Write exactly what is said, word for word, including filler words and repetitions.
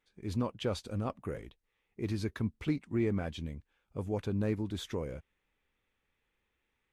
is not just an upgrade, it is a complete reimagining of what a naval destroyer